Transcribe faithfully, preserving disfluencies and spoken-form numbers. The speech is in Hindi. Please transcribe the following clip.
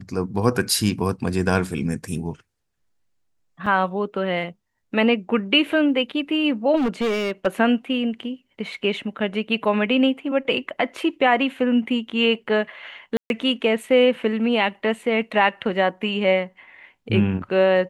मतलब बहुत अच्छी, बहुत मजेदार फिल्में थी वो। हाँ वो तो है। मैंने गुड्डी फिल्म देखी थी, वो मुझे पसंद थी इनकी। ऋषिकेश मुखर्जी की कॉमेडी नहीं थी, बट एक अच्छी प्यारी फिल्म थी कि एक लड़की कैसे फिल्मी एक्टर से अट्रैक्ट हो जाती है। हम्म। एक